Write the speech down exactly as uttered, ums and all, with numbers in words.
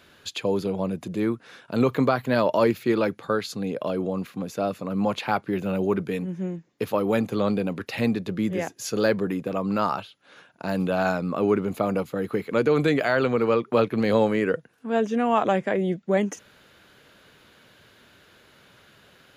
chose what I wanted to do. And looking back now, I feel like personally I won for myself, and I'm much happier than I would have been mm-hmm. if I went to London and pretended to be this yeah. celebrity that I'm not. And um, I would have been found out very quick. And I don't think Ireland would have wel- welcomed me home either. Well, do you know what? Like, I, you went